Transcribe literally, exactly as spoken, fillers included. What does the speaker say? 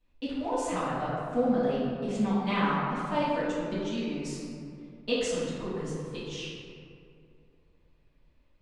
It was, however, formerly, if not now, a favourite with the Jews. Excellent cookers of fish.